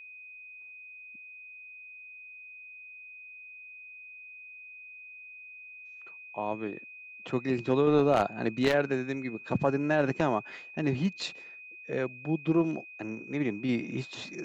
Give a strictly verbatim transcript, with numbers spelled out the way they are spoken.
Abi çok ilginç olurdu da hani bir yerde dediğim gibi kafa dinlerdik ama hani hiç e, bu durum hani ne bileyim bir hiç